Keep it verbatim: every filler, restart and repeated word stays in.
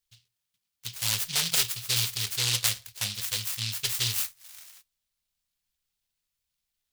because Monday to Thursday is all about the conversations. This is